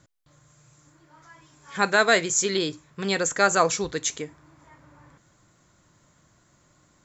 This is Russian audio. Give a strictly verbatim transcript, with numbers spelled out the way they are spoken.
а давай веселей мне рассказал шуточки